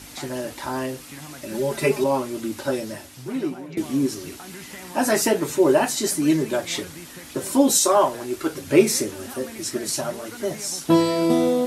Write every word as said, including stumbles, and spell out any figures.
at a time, and it won't take long. You'll be playing that really, really easily. As I said before, that's just the introduction. The full song, when you put the bass in with it, is going to sound like this.